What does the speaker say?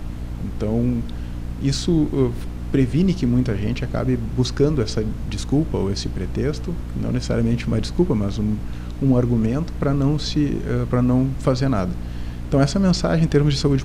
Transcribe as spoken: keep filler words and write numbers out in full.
Então, isso uh, previne que muita gente acabe buscando essa desculpa ou esse pretexto, não necessariamente uma desculpa, mas um, um argumento para não se, uh, para não fazer nada. Então, essa mensagem em termos de saúde